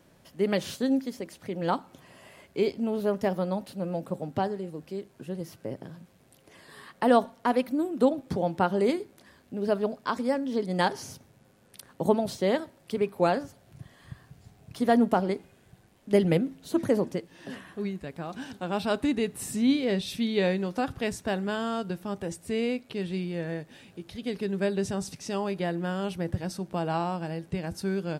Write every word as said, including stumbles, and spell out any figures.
des machines qui s'expriment là. Et nos intervenantes ne manqueront pas de l'évoquer, je l'espère. Alors, avec nous, donc, pour en parler, nous avions Ariane Gélinas, romancière québécoise, qui va nous parler d'elle-même, se présenter. Oui, d'accord. Alors, enchantée d'être ici. Je suis une auteure principalement de fantastique. J'ai euh, écrit quelques nouvelles de science-fiction également. Je m'intéresse au polar, à la littérature euh,